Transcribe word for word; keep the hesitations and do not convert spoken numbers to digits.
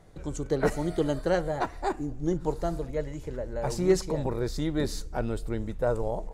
Con su telefonito en la entrada, no importando, ya le dije la, la Así audiencia. Es como recibes a nuestro invitado.